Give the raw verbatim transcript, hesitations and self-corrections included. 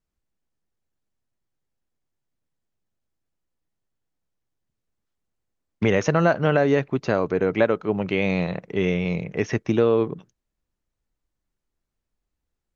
Mira, esa no la, no la había escuchado, pero claro, como que eh, ese estilo,